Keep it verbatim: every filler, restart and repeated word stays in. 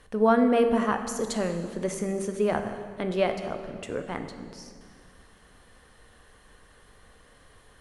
The one may perhaps atone for the sins of the other, and yet help him to repentance.